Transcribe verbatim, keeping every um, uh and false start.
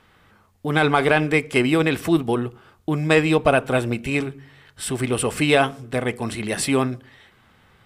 Un alma grande que vio en el fútbol un medio para transmitir su filosofía de reconciliación